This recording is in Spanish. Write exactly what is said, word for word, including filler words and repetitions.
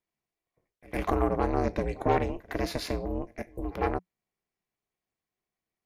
El conurbano de Toby Quarry crece según un plano